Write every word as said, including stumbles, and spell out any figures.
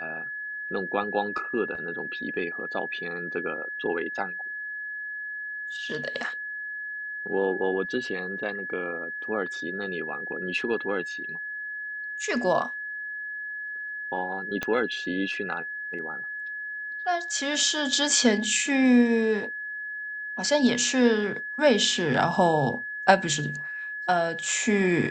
呃那种观光客的那种疲惫和照片，这个作为战果。是的呀。我我我之前在那个土耳其那里玩过，你去过土耳其吗？去过。哦，你土耳其去哪里玩了？但其实是之前去，好像也是瑞士，然后，哎，不是，呃，去